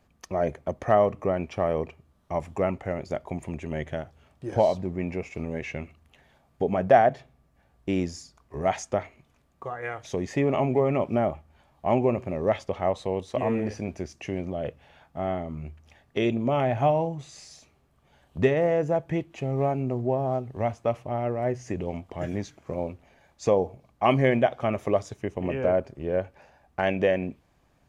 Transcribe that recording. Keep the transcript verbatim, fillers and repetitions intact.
like a proud grandchild of grandparents that come from Jamaica, yes. part of the Windrush generation. But my dad is Rasta. Got ya. So you see, when I'm growing up now, I'm growing up in a Rasta household, so yeah. I'm listening to tunes like, um, in my house, there's a picture on the wall, Rastafari sit on his throne. So I'm hearing that kind of philosophy from my yeah. dad, yeah. And then